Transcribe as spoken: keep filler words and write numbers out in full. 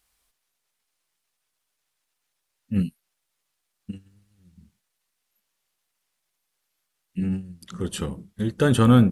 음. 음. 음, 그렇죠. 일단 저는